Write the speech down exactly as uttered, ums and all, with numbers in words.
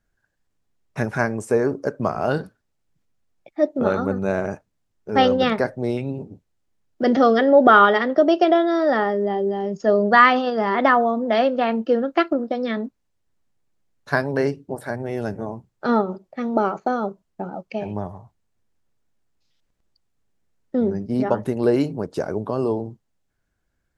Thăn thăn xíu, ít mỡ. Thích Rồi mỡ hả? mình à, Khoan rồi mình nha. cắt miếng. Bình thường anh mua bò là anh có biết cái đó nó là là là sườn vai hay là ở đâu không, để em ra em kêu nó cắt luôn cho nhanh. Thăn đi, mua thăn đi là ngon. Ờ, thăn bò phải không? Rồi ok. Thăn bò. Ừ, Rồi với rồi. bông thiên lý ngoài chợ cũng có luôn.